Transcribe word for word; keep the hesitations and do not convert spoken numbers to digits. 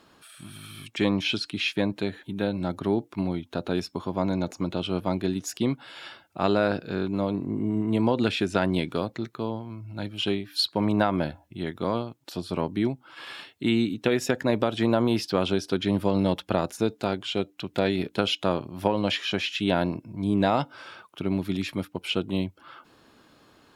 W Dzień Wszystkich Świętych idę na grób. Mój tata jest pochowany na cmentarzu ewangelickim, ale y, no, nie modlę się za niego, tylko najwyżej wspominamy jego, co zrobił. I, I to jest jak najbardziej na miejscu, a że jest to dzień wolny od pracy, także tutaj też ta wolność chrześcijanina, o której mówiliśmy w poprzedniej